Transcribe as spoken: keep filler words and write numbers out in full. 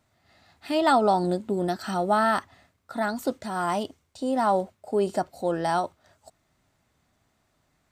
ให้เราลองนึกดูนะคะว่าครั้งสุดท้ายที่เราคุยกับคนแล้ว